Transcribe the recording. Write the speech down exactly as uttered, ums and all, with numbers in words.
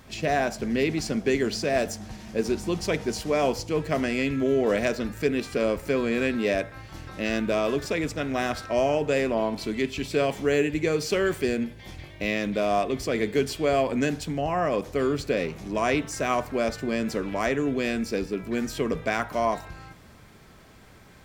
chest and maybe some bigger sets, as it looks like the swell is still coming in more. It hasn't finished uh, filling in yet, and uh, looks like it's going to last all day long. So get yourself ready to go surfing, and uh, looks like a good swell. And then tomorrow, Thursday, light southwest winds or lighter winds as the winds sort of back off